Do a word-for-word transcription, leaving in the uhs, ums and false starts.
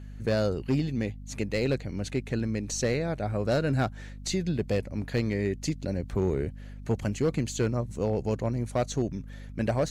været rigeligt med skandaler, kan man måske ikke kalde det, men sager. Der har jo været den her titeldebat omkring øh, titlerne på, øh, på prins Joachims sønner, hvor, hvor dronningen fratog dem. Men der har også